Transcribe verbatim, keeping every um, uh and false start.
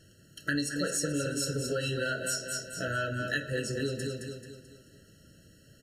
and it's quite similar to the way that um, épées are wielded.